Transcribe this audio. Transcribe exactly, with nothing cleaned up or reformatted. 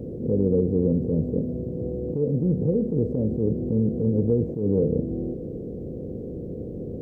whether laser and sensor, will indeed pay for the sensor in, in a very short order.